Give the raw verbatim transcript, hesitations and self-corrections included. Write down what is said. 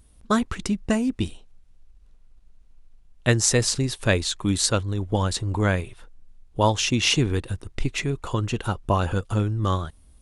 My pretty baby!" And Cecily's face grew suddenly white and grave, while she shivered at the picture conjured up by her own mind.